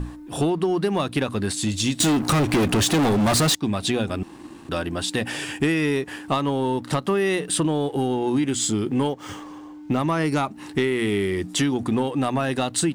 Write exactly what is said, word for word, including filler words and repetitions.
報道でも明らかですし、事実関係としてもまさしく間違いがありまして、えー、あのたとえそのウイルスの名前が、えー、中国の名前がつい